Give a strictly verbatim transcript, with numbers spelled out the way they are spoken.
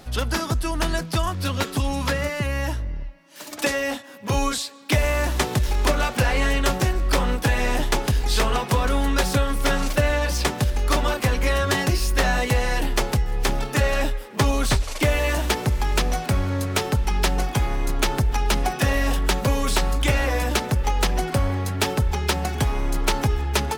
Je rêve de retourner le temps, te retrouver. Te busqué por la playa y no te encontré, solo por un beso en francés, como aquel que me diste ayer. Te busqué, te busqué.